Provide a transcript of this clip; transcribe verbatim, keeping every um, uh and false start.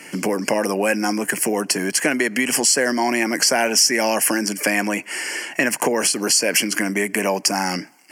important part of the wedding I'm looking forward to. It's going to be a beautiful ceremony. I'm excited to see all our friends and family. And, of course, the reception is going to be a good old time.